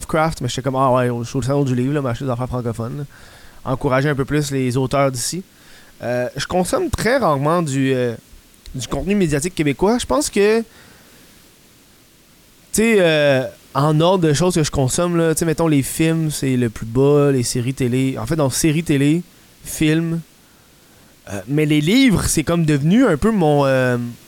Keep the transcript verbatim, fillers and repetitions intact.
Lovecraft, mais j'étais comme, ah ouais, je suis au salon du livre, là, m'acheter des affaires francophones. Là. Encourager un peu plus les auteurs d'ici. Euh, je consomme très rarement du, euh, du contenu médiatique québécois. Je pense que, tu sais, euh, en ordre de choses que je consomme, tu sais, mettons, les films, c'est le plus bas, les séries télé. En fait, dans séries télé, films. Euh, mais les livres, c'est comme devenu un peu mon, euh,